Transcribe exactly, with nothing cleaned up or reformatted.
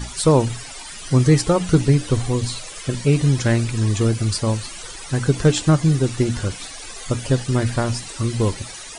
So, when they stopped to bathe the horse, and ate and drank and enjoyed themselves, I could touch nothing that they touched, but kept my fast unbroken.